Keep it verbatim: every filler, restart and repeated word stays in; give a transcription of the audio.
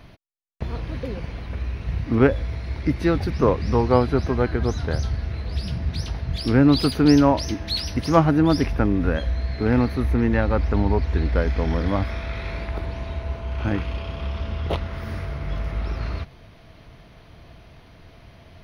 上、一応ちょっと動画をちょっとだけ撮って、上の包みの一番端まで来たので、上の包みに上がって戻ってみたいと思います。はい。